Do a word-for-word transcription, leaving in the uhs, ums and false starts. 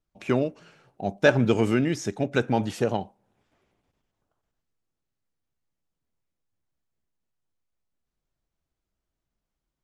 champion, en termes de revenus, c'est complètement différent.